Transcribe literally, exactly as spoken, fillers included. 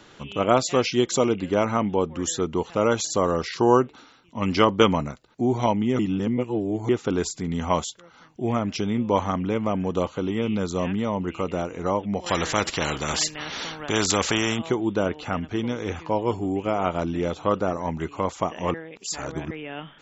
و قصد داشت یک سال دیگر هم با دوست دخترش سارا شورد آنجا بماند. او حامی ایلم حقوق فلسطینی هاست. او همچنین با حمله و مداخله نظامی آمریکا در عراق مخالفت کرده است. به اضافه اینکه او در کمپین احقاق حقوق اقلیت‌ها در آمریکا فعال است.